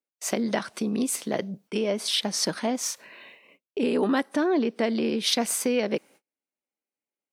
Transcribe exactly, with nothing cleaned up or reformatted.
celle d'Artémis, la déesse chasseresse. Et au matin, elle est allée chasser avec